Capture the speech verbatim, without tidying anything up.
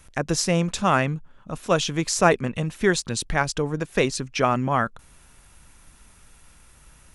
At the same time, a flush of excitement and fierceness passed over the face of John Mark.